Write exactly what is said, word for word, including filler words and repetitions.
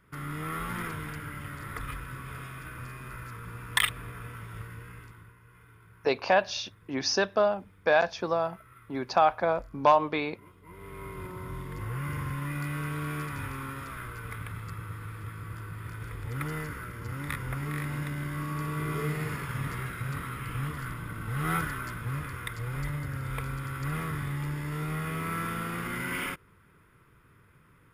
They catch Usipa, Batula, Utaka, Bombi.